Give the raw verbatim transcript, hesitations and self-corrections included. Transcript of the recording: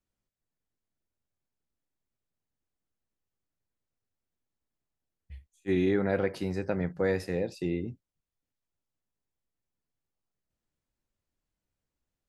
Sí, una R quince también puede ser, sí.